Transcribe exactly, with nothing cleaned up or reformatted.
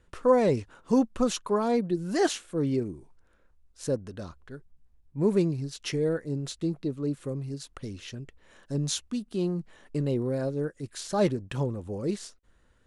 "Pray, who prescribed this for you?" said the doctor, moving his chair instinctively from his patient, and speaking in a rather excited tone of voice.